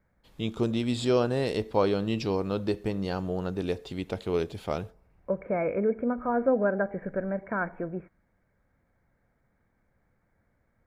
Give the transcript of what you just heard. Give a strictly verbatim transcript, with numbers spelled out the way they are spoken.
in condivisione e poi ogni giorno depenniamo una delle attività che volete fare. Ok, e l'ultima cosa, ho guardato i supermercati, ho visto